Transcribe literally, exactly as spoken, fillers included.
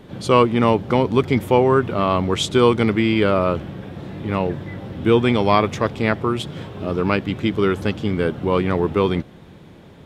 So, you know, go, looking forward, um, we're still going to be, uh, you know, building a lot of truck campers. Uh, there might be people that are thinking that, well, you know, we're building